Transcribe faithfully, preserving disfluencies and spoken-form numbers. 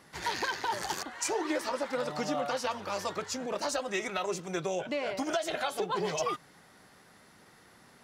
추억에 사로잡혀서 그 집을 다시 한번 가서 그 친구랑 다시 한번 얘기를 나누고 싶은데도 네. 두 분 다시는 갈 수 없군요.